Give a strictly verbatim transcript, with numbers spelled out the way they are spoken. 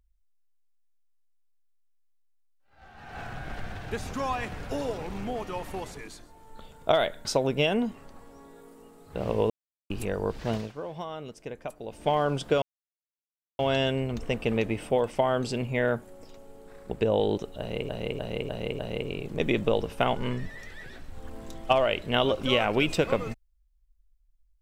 Destroy all Mordor forces. Alright, so again. So let's see here. We're playing with Rohan. Let's get a couple of farms going. I'm thinking maybe four farms in here. We'll build a, a, a, a, a maybe build a fountain. Alright, now look, yeah, we took a